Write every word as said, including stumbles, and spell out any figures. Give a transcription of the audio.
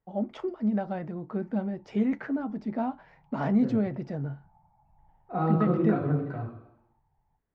엄청 많이 나가야 되고, 그 다음에 제일 큰 아버지가 많이 네. 줘야 되잖아. 아, 근데 그러니까, 밑에, 그러니까.